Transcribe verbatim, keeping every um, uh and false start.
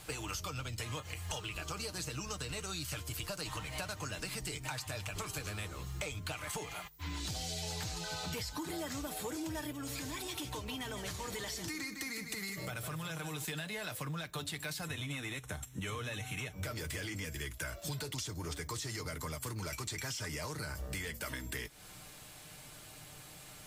euros con noventa y nueve. Obligatoria desde el uno de enero y certificada y conectada con la D G T hasta el catorce de enero. En Carrefour. Descubre la nueva fórmula revolucionaria que combina lo mejor de las... Tiri, tiri, tiri. Para fórmula revolucionaria, la fórmula coche-casa de Línea Directa. Yo la elegiría. Cámbiate a Línea Directa. Junta tus seguros de coche y hogar con la fórmula coche-casa y ahorra directamente.